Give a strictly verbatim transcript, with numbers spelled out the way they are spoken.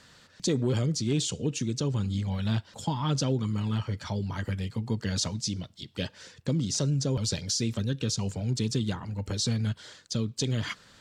即係會喺自己所住嘅州份以外咧，跨州咁樣咧去購買佢哋嗰個嘅首置物業嘅。咁而新州有成四分一嘅受訪者，即係廿五個 percent 咧，就淨係